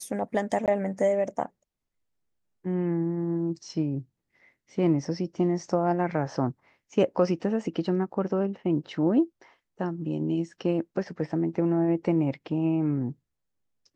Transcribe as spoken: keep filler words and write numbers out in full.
es una planta realmente de verdad. Mm, sí, sí, en eso sí tienes toda la razón. Sí, cositas así que yo me acuerdo del Feng Shui, también es que, pues supuestamente uno debe tener que, mm,